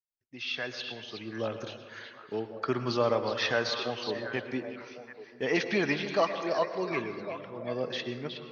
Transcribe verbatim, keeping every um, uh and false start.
Shell sponsoru yıllardır. O kırmızı araba, Shell sponsorlu hep bir ya F bir deyince ilk aklı, aklı o geliyor. Ona da şeyim yok.